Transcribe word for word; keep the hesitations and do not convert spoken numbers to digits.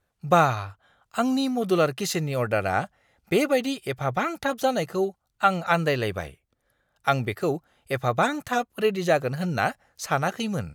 बा! आंनि मडुलार किचेननि अर्डारआ बेबायदि एफाबां थाब जानायखौ आं आन्दायलायबाय। आं बेखौ एफाबां थाब रेडि जागोन होन्ना सानाखैमोन!